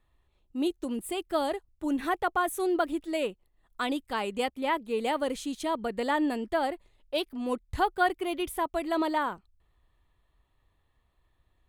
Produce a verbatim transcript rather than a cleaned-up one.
मी तुमचे कर पुन्हा तपासून बघितले आणि कायद्यातल्या गेल्या वर्षीच्या बदलांनंतर एक मोठ्ठं कर क्रेडिट सापडलं मला!